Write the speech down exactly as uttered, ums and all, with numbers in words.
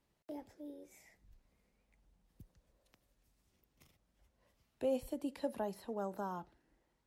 Yeah, please. Beth ydy cyfraith Hywel Dda?